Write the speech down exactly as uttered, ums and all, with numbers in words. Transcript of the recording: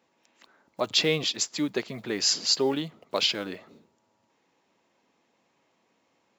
But change is still taking place, slowly but surely.